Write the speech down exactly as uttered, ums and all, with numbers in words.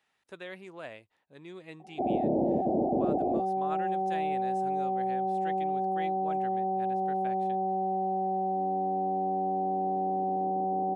So there he lay, a new Endymion, while the most modern of Dianas hung over him, stricken with great wonderment at his perfection.